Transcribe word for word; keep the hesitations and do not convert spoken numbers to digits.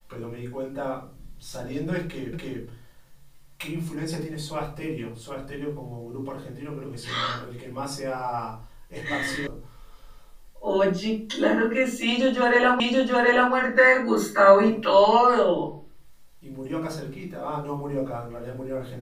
pero me di cuenta saliendo es que, que qué influencia tiene Soda Stereo. Soda Stereo como grupo argentino creo que es el, el que más se ha esparcido. Oye, claro que sí, yo lloré la, yo lloré la muerte de Gustavo y todo. Y murió acá cerquita, ah, no murió acá, en realidad murió en Argentina.